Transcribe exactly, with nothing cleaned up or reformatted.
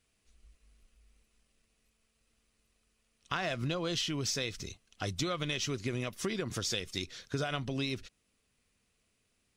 I have no issue with safety. I do have an issue with giving up freedom for safety because I don't believe